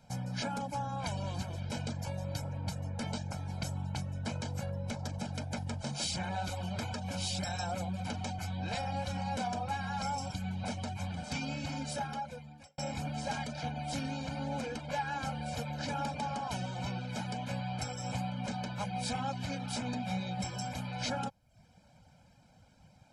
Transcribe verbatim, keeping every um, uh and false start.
Trouble. Shout, shout, let it all out. These are the things I can do without. So come on, I'm talking to you. Trouble.